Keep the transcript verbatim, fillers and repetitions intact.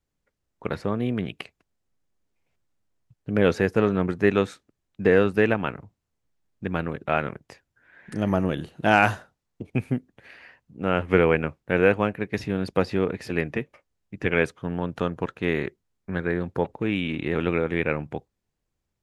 Corazón y meñique. Número C, están los nombres de los dedos de la mano. De Manuel. Ah, no, mentira. La Manuel. Ah, No, pero bueno, la verdad, Juan, creo que ha sido un espacio excelente y te agradezco un montón porque me he reído un poco y he logrado liberar un poco.